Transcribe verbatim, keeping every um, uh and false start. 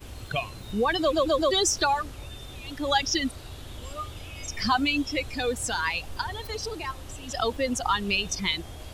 One of the largest Star Wars collections is coming to Kosai. Unofficial Galaxies opens on May tenth.